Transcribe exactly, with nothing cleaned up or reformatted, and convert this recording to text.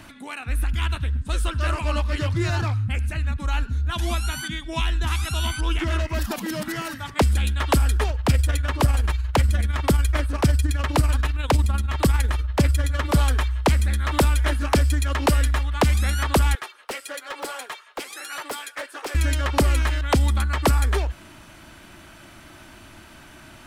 Cuera, desacátate, soy soltero con lo que yo quiera. Es Chai Natural, la vuelta sin igual, deja que todo fluya. Quiero verte pilonear. Es Chai Natural, es Chai Natural, es Chai Natural, eso es Chai Natural. A mí me gusta el natural, es Chai Natural, es Chai Natural, eso es Chai Natural. Me gusta el Chai Natural, es Chai Natural, es Chai Natural, eso es Chai Natural.